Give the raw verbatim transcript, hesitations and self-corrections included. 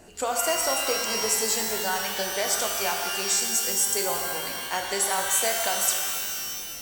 The process of taking a decision regarding the rest of the applications is still ongoing. At this outset, consider